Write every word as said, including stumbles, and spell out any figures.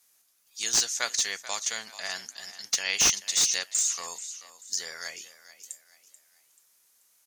Use the factory pattern and an iteration to step through the array.